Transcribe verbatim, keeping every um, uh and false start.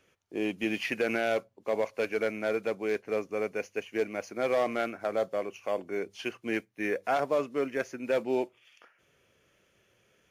bir-iki dənə qabaqda gələnləri də bu etirazlara dəstək verməsinə rağmen hələ Bəluç xalqı çıxmayıbdır. Əhvaz bölgəsində bu